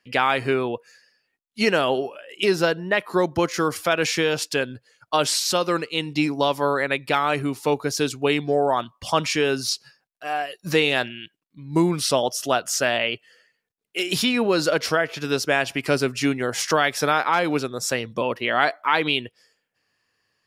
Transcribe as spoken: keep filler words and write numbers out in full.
a guy who, you know, is a necro butcher fetishist and a Southern indie lover and a guy who focuses way more on punches uh, than moonsaults, let's say. He was attracted to this match because of Junior strikes, and I, I was in the same boat here. I, I mean,